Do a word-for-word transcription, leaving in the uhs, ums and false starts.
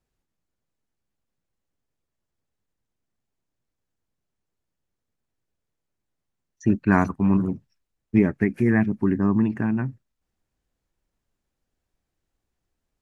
Sí, claro, como no. Fíjate que la República Dominicana